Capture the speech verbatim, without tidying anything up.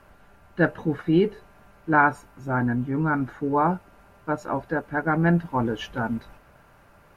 Der Prophet las seinen Jüngern vor, was auf der Pergamentrolle stand.